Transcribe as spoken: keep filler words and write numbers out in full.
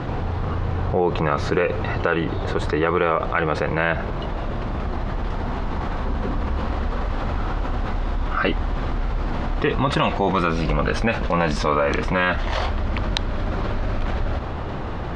大きなすれ、へたり、そして破れはありませんね。はい。でもちろん後部座席もですね、同じ素材ですね。